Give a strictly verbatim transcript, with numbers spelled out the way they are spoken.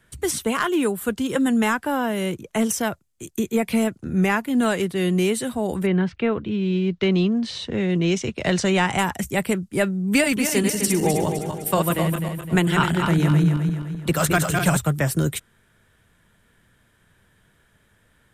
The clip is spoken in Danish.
besværligt jo, fordi at man mærker, øh, altså, jeg kan mærke, når et øh, næsehår vender skævt i den enes øh, næse, ikke? Altså, jeg er, jeg kan, jeg er virkelig sensitiv over for, hvordan man har det derhjemme. Det kan også godt, det kan også godt være sådan noget